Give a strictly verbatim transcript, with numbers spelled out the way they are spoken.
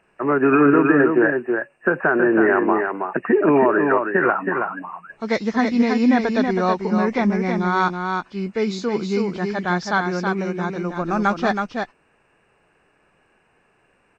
အမှတို့လုပ်တဲ့အတွက်ဆက်ဆံတဲ့နေရာမှာအထစ်အငေါ်တွေတော့ဖြစ်လာမှာဟုတ်ကဲ့ရခိုင်ပြည်နယ်ရေးနဲ့ပတ်သက်ပြီးတော့အမေရိကန်နိုင်ငံကဒီပိတ်ဆို့အရေးယူလက်ခတ်တာစပြီးတော့လုပ်လိုက်တာလို့ပေါ့နော်နောက်ထပ်